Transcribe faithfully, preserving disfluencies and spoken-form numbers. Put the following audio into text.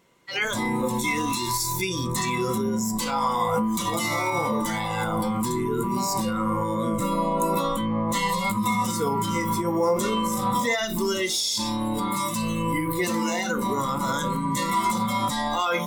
Till your feet till it's gone. One more round till it's gone. So if your woman's devilish, you can let her run. Or